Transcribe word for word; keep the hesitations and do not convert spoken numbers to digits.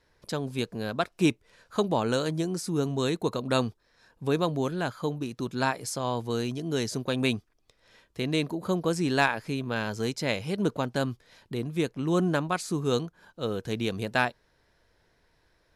trong việc bắt kịp, không bỏ lỡ những xu hướng mới của cộng đồng, với mong muốn là không bị tụt lại so với những người xung quanh mình. Thế nên cũng không có gì lạ khi mà giới trẻ hết mực quan tâm đến việc luôn nắm bắt xu hướng ở thời điểm hiện tại.